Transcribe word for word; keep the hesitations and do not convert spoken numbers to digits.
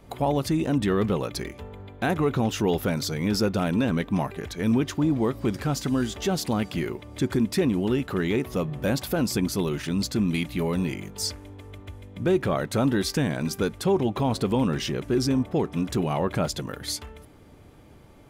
quality and durability. Agricultural fencing is a dynamic market in which we work with customers just like you to continually create the best fencing solutions to meet your needs. Bekaert understands that total cost of ownership is important to our customers.